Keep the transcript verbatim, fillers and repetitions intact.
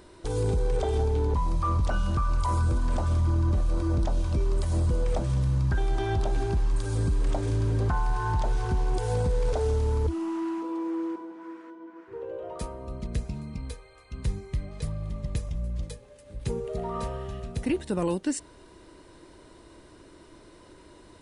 Kriptovalūtas